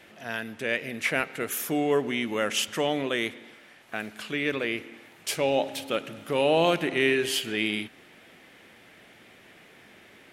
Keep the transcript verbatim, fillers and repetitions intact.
And uh, in chapter four, we were strongly and clearly taught that God is the